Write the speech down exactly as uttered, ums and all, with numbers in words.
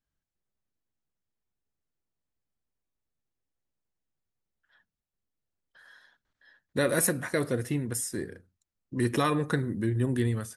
لا، الاسد بحاجه و30 بس، بيطلع له ممكن بمليون جنيه مثلا.